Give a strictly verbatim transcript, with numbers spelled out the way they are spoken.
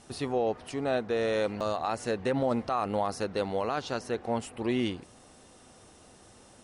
Inclusiv o opțiune de a se demonta, nu a se demola și a se construi